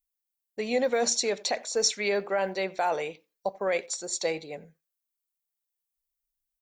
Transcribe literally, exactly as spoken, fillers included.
The University of Texas Rio Grande Valley operates the stadium.